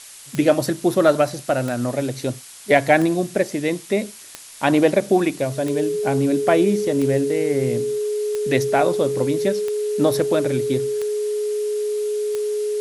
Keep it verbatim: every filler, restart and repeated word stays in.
digamos, él puso las bases para la no reelección. Y acá ningún presidente a nivel república, o sea, a nivel, a nivel país y a nivel de, de estados o de provincias, no se pueden reelegir.